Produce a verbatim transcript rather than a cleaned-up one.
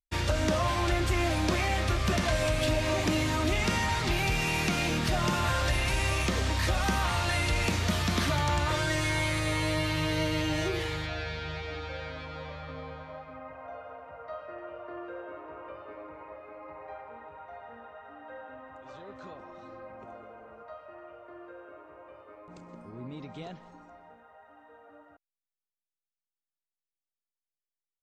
alone and dealing with the pain. Can you hear me calling, calling, calling? Is there a call? Will we meet again?